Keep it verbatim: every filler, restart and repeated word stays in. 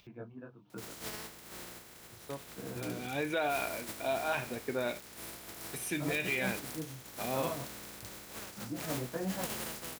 جميله تبسطك. بالظبط. آه، عايز أ- اهدى كده، بس اه دماغي يعني. بالظبط كده. اه اه دي حاجه. تاني حاجه